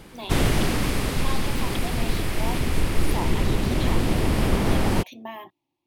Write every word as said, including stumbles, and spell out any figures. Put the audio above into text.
ไหนเล่าให้ฟังได้ไหมว่าสองอาทิตย์ที่ผ่านมาเกิดอะไรขึ้นบ้าง